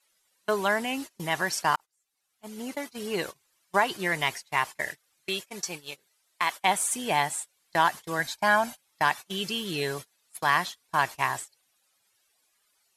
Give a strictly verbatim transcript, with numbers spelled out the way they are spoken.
The learning never stops, and neither do you. Write your next chapter. Be continued at scs.georgetown.edu slash podcast.